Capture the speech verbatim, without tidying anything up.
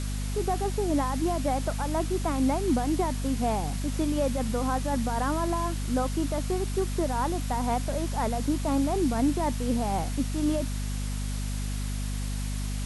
कि अगर से हिला दिया जाए तो अलग ही टाइमलाइन बन जाती है। इसीलिए जब दो हज़ार बारह वाला लॉकी तस्वीर चुप चुरा लेता है तो एक अलग ही टाइमलाइन बन जाती है। इसीलिए